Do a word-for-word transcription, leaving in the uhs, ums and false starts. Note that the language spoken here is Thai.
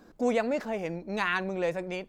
กูยังไม่เคยเห็นงานมึงเลยสักนิด